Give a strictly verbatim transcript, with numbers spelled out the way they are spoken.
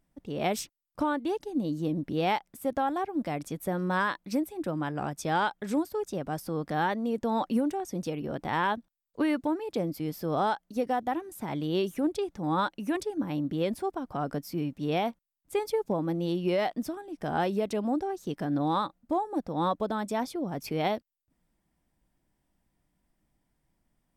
Tiesh, Kondekini Yinbie, Sedolarung Garjizama, Rinsinjoma Loja, Runsu Jeba Suga, Nidong Yunja Sunjerioda. We Bomi Zhenzu Su, Yega Daram Sali, Yunji Tong, Yunji Mainbien, Suba Kwaga Zubie, Zenju Bomani Yu, Zonliga, Yajamundo Hikano, Bomaton, Bodang Jashu Chue.